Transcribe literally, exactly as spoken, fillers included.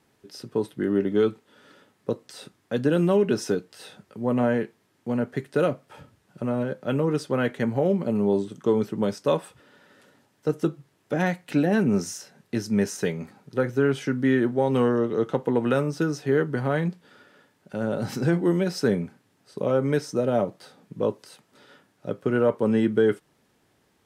It's supposed to be really good, but I didn't notice it when I when I picked it up. And I, I noticed when I came home and was going through my stuff that the back lens is missing. Like there should be one or a couple of lenses here behind. Uh, they were missing. So I missed that out. But I put it up on eBay.